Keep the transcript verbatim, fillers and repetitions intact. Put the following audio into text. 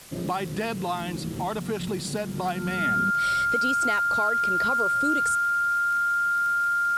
by deadlines artificially set by man. The D SNAP card can cover food ex-